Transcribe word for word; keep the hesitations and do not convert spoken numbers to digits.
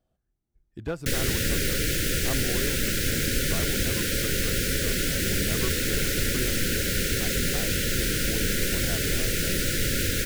It doesn't matter what Trump does. I'm loyal to the end because I will never betray President Trump. I will never betray him. Everybody understands. I, I take the point of what happened last night.